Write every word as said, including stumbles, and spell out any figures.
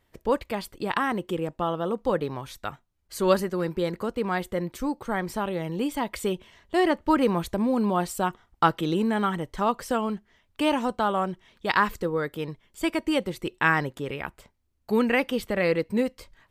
podcast- ja äänikirjapalvelu Podimosta. Suosituimpien kotimaisten True Crime-sarjojen lisäksi löydät Podimosta muun muassa Aki Linnanahde Talk Zone, Kerhotalon ja Afterworkin sekä tietysti äänikirjat. Kun rekisteröidyt nyt,